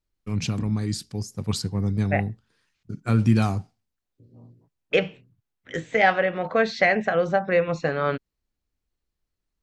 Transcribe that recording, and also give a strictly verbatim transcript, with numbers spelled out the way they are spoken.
non ci avrò mai risposta, forse quando Beh, andiamo al di là. e se avremo coscienza lo sapremo, se no